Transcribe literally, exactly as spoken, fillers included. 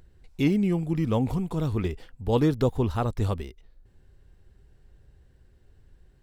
এই নিয়মগুলি লঙ্ঘন করা হলে বলের দখল হারাতে হবে।